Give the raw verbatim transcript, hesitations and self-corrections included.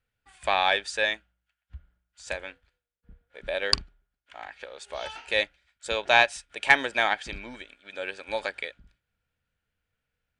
five, say. seven. Way better. Oh, actually, that was five. Okay. So that's, the camera's now actually moving, even though it doesn't look like it.